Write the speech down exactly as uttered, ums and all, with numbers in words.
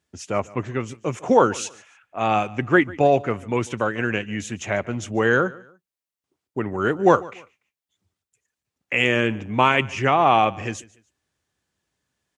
stuff, because of course, uh, the great bulk of most of our internet usage happens where? When we're at work. And my job has